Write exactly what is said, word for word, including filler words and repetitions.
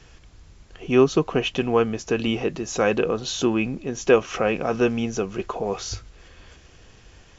he also questioned why Mister Lee had decided on suing instead of trying other means of recourse